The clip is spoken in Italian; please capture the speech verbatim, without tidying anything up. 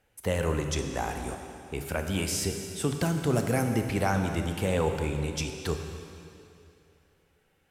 stero leggendario, e fra di esse soltanto la grande piramide di Cheope in Egitto